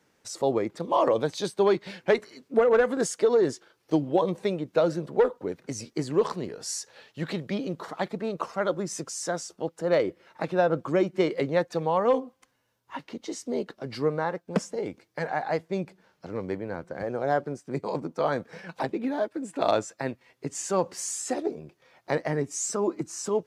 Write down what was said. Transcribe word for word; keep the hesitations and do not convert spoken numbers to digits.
successful way tomorrow. That's just the way, right? Whatever the skill is, the one thing it doesn't work with is, is ruchnius. You could be, inc- I could be incredibly successful today. I could have a great day, and yet tomorrow, I could just make a dramatic mistake. And I, I think, I don't know, maybe not. I know it happens to me all the time. I think it happens to us, and it's so upsetting. And, and it's so, it's so